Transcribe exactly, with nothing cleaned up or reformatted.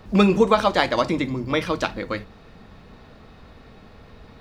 มึงพูดว่าเข้าใจแต่ว่าจริงๆมึงไม่เข้าใจเลยเว้ย